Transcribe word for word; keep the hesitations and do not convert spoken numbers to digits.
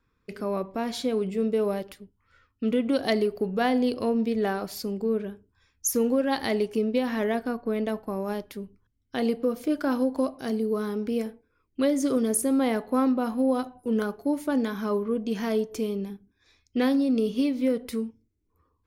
ikawapashe ujumbe watu. Mdudu alikubali ombi la sungura. Sungura alikimbia haraka kwenda kwa watu. Alipofika huko aliwaambia, mwezi unasema ya kwamba huwa unakufa na haurudi hai tena. Nanyi ni hivyo tu.